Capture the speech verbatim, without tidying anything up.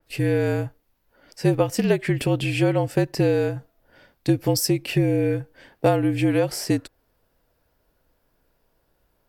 que euh, ça fait partie de la culture du viol, en fait, euh, de penser que ben, le violeur, c'est